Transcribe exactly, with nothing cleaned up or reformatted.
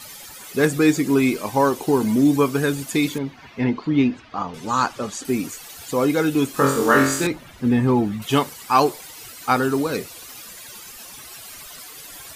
That's basically a hardcore move of the hesitation, and it creates a lot of space. So all you got to do is press the right stick, and then he'll jump out, out of the way.